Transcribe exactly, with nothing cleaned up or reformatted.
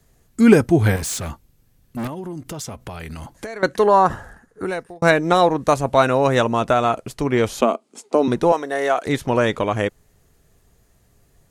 Yle Puheessa Naurun tasapaino. Tervetuloa Yle Puheen Naurun tasapaino-ohjelmaan. Täällä studiossa Tommi Tuominen ja Ismo Leikola. Hei.